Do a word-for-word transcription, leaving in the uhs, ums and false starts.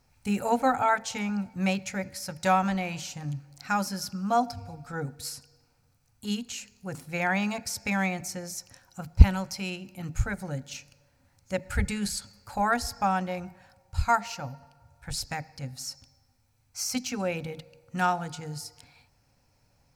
The overarching matrix of domination houses multiple groups, each with varying experiences of penalty and privilege that produce corresponding partial perspectives, situated knowledges,